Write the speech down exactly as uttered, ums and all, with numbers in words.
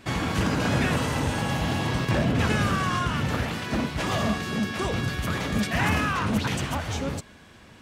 Touch your